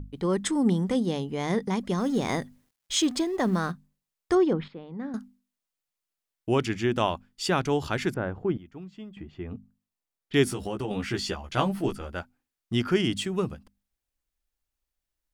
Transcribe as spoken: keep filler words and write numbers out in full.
许多著名的演员来表演，是真的吗？都有谁呢？我只知道下周还是在会议中心举行，这次活动是小张负责的，你可以去问问他。